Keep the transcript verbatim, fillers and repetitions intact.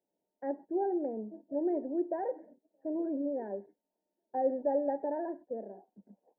Actualment només vuit arcs són originals, els del lateral esquerre.